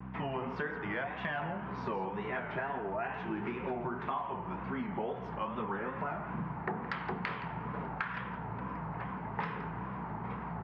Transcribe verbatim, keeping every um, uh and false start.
We'll insert the F channel, so the F channel will actually be over top of the three bolts of the rail clamp.